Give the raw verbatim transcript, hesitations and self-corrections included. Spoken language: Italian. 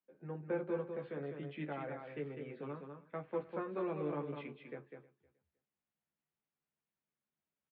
Non perdono occasione di girare assieme l'isola, rafforzando la loro amicizia.